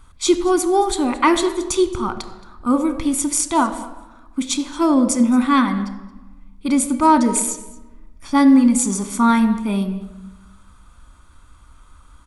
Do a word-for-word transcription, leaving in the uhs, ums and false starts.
She pours water out of the teapot over a piece of stuff which she holds in her hand. It is the bodice. Cleanliness is a fine thing.